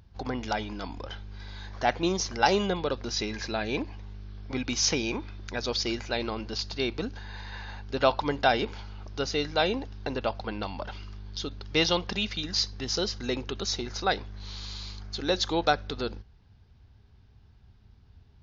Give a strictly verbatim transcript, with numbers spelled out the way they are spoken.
document line number. That means line number of the sales line will be same as of sales line on this table, the document type, the sales line, and the document number. So based on three fields, this is linked to the sales line. So let's go back to the